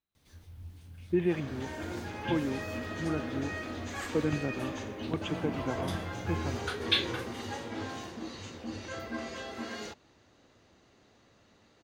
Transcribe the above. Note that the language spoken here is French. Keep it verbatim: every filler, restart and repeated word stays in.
Beverigo, Pollo, Mulatto, Podenzada, Ochota Vivara, Pesana.